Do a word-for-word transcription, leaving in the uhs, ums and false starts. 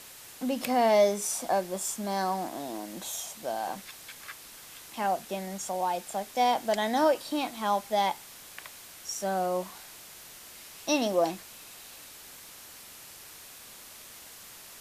because of the smell and the how it dims the lights like that. But I know it can't help that. So, anyway.